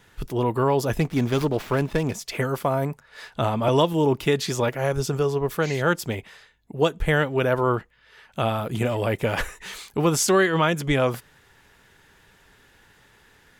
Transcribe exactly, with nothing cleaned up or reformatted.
with the little girls. I think the invisible friend thing is terrifying. Um, I love the little kid. She's like, I have this invisible friend. He hurts me. What parent would ever, uh, you know, like, uh, well, the story it reminds me of,